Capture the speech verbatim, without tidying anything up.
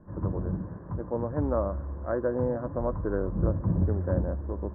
ところです。でこの変な間に挟まってるプラスチックみたいなやつを取